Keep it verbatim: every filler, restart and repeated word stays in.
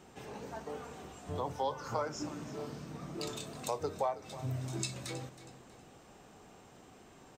Então volta e faz. Falta quatro.